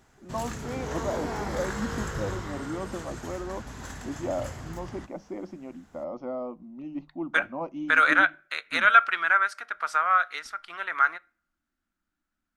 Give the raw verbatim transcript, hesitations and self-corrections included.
No sé, o sea, estuve ahí súper nervioso, me acuerdo. Decía, no sé qué hacer, señorita, o sea, mil disculpas, Pero, ¿no? Y, pero y, era, e- era la primera vez que te pasaba eso aquí en Alemania.